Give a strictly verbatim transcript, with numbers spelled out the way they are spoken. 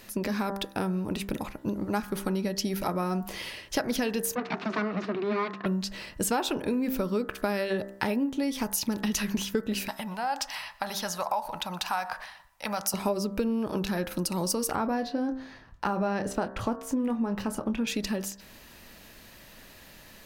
gehabt ähm, und ich bin auch nach wie vor negativ, aber ich habe mich halt jetzt zusammen isoliert und es war schon irgendwie verrückt, weil eigentlich hat sich mein Alltag nicht wirklich verändert, weil ich ja so auch unterm Tag immer zu Hause bin und halt von zu Hause aus arbeite, aber es war trotzdem nochmal ein krasser Unterschied halt